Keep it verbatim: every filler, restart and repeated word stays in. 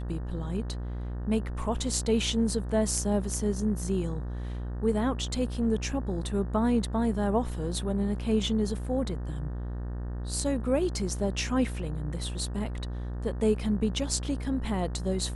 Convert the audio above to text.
to be polite, make protestations of their services and zeal, without taking the trouble to abide by their offers when an occasion is afforded them. So great is their trifling in this respect, that they can be justly compared to those